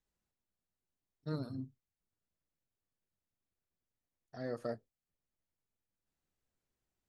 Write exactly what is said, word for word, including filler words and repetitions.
امم. ايوه فاهم.